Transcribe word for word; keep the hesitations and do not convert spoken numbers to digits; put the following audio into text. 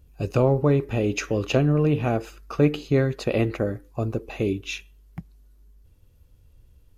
A doorway page will generally have "Click here to enter" on the page.